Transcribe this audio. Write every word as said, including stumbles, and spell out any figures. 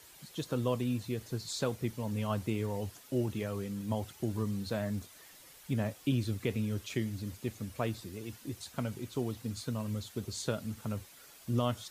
it's just a lot easier to sell people on the idea of audio in multiple rooms and, you know, ease of getting your tunes into different places. It, it's kind of, it's always been synonymous with a certain kind of lifestyle